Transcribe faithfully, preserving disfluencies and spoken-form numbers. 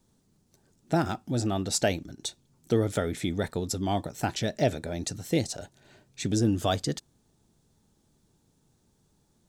That was an understatement. There are very few records of Margaret Thatcher ever going to the theatre. She was invited